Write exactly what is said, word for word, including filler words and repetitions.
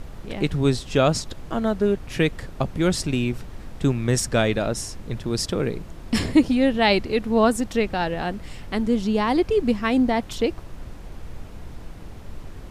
Yeah. It was just another trick up your sleeve to misguide us into a story. You're right. It was a trick, Aryan. And the reality behind that trick